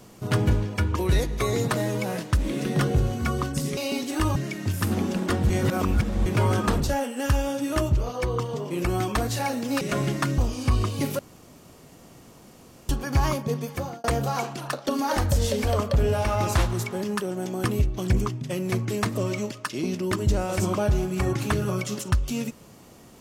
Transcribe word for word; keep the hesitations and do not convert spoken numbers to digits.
You know how much I love you. You know how much I need you. If I to be my baby forever, automatic. She know plus I will spend all my money on you, anything for you. She do me just nobody be okay or you to give you.